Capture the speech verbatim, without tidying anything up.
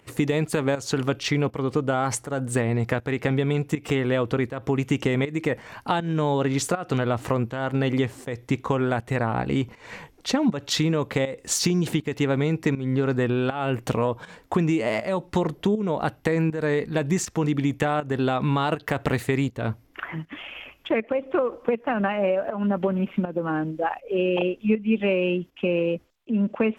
diffidenza verso il vaccino prodotto da AstraZeneca per i cambiamenti che le autorità politiche e mediche hanno registrato nell'affrontarne gli effetti collaterali. C'è un vaccino che è significativamente migliore dell'altro, quindi è, è opportuno attendere la disponibilità della marca preferita? Cioè questo, questa è una, è una buonissima domanda e io direi che in questo